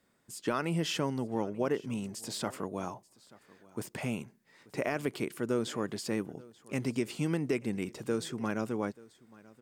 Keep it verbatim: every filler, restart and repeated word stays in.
Johnny has shown the world what it means to suffer well, with pain, to advocate for those who are disabled, and to give human dignity to those who might otherwise